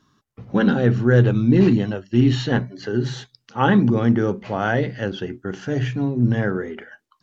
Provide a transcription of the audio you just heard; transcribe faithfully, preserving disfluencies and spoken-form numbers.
When I've read a million of these sentences, I'm going to apply as a professional narrator.